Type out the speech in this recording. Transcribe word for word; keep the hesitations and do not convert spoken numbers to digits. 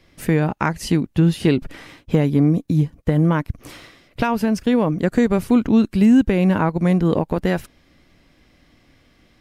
fører aktiv dødshjælp herhjemme i Danmark. Claus han skriver, jeg køber fuldt ud glidebaneargumentet og går derfor